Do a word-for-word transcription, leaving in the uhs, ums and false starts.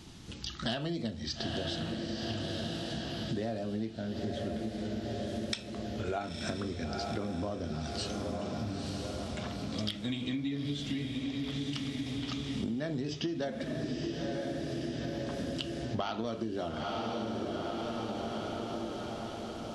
American history person. They are American history. Learn American history, don't bother much. Uh, any Indian history? Indian history, that Bhagavad is all.